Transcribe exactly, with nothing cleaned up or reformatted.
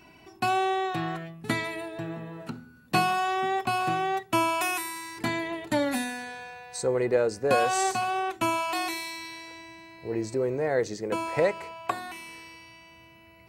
So when he does this, what he's doing there is he's going to pick